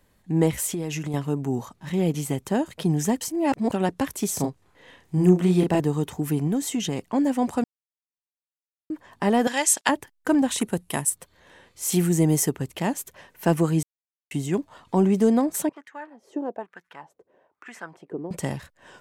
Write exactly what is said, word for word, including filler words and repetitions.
Merci à Julien Rebourg, réalisateur, qui nous a signé à monter la partie son. N'oubliez pas de retrouver nos sujets en avant-première à l'adresse arobase comme d'archi podcast. Si vous aimez ce podcast, favorisez la diffusion en lui donnant cinq étoiles sur Apple Podcast, plus un petit commentaire.